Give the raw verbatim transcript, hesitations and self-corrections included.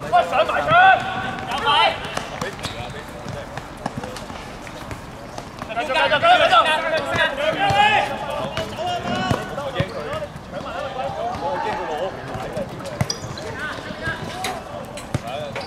快上埋身，有位。繼續繼續繼續繼續。